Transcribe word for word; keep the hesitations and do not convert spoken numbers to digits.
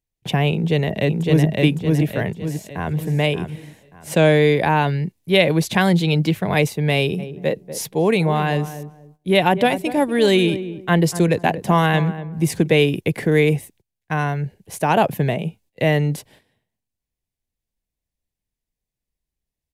change, and it, it was a big, was different um, for me. So um, yeah, it was challenging in different ways for me. But sporting wise, yeah, I don't think I really understood at that time this could be a career um, startup for me. And